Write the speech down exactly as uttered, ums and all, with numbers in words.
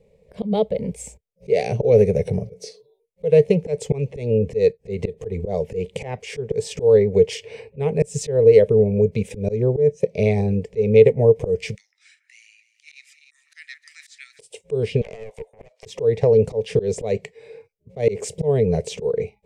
comeuppance. Yeah, or they get their comeuppance. But I think that's one thing that they did pretty well. They captured a story which not necessarily everyone would be familiar with, and they made it more approachable. They gave a kind of Cliff's Notes version of what the storytelling culture is like by exploring that story.